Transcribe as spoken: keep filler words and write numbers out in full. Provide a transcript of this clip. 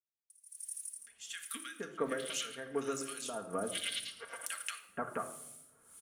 Piszcie w komentarzach, jak możemy się nazwać. Tak, tak.